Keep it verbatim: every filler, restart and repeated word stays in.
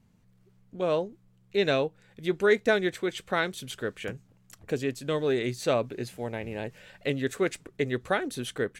Well, you know, if you break down your Twitch Prime subscription, because it's normally a sub is four ninety-nine, and your Twitch and your Prime subscription